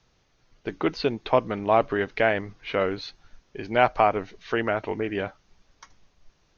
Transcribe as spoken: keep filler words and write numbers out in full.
The Goodson-Todman Library of Game shows is now part of Fremantle Media.